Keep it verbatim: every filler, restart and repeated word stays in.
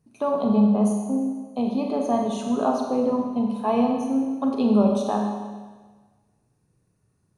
In den Westen erhielt er seine Schulausbildung in Kreiensen und Ingolstadt.